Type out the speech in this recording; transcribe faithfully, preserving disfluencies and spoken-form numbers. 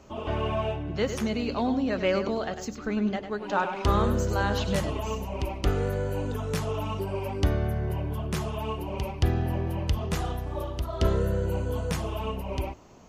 This MIDI only available at supreme network dot com slash midis.